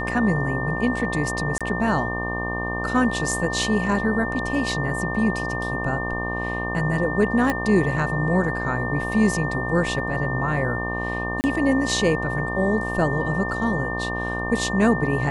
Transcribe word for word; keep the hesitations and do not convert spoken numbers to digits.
comingly when introduced to Mister Bell, conscious that she had her reputation as a beauty to keep up, and that it would not do to have a Mordecai refusing to worship and admire, even in the shape of an old fellow of a college, which nobody had